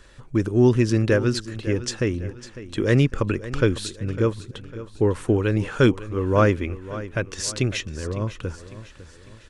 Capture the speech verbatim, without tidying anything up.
with all his endeavours could he attain to any public post in the government, or afford any hope of arriving at distinction thereafter.